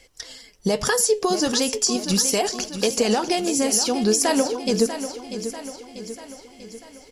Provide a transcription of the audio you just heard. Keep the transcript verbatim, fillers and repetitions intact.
Les principaux Les objectifs principaux du cercle étaient l'organisation de salons et de